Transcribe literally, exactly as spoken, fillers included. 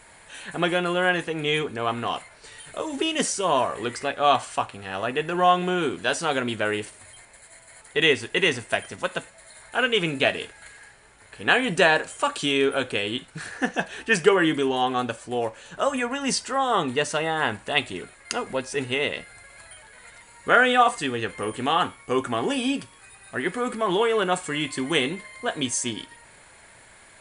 Am I going to learn anything new? No, I'm not. Oh, Venusaur! Looks like... Oh, fucking hell. I did the wrong move. That's not going to be very... It is. It is effective. What the... I don't even get it. Okay, now you're dead. Fuck you. Okay. Just go where you belong, on the floor. Oh, you're really strong. Yes, I am. Thank you. Oh, what's in here? Where are you off to with your Pokemon? Pokemon League? Are your Pokemon loyal enough for you to win? Let me see.